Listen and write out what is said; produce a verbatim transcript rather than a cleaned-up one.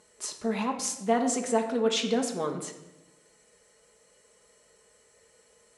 Perhaps that is exactly what she does want.